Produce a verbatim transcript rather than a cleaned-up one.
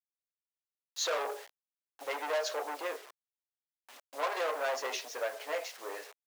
So maybe that's what we do. One of the organizations that I'm connected with